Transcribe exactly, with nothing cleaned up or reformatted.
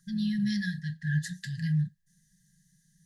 当に有名なんだったらちょっとでも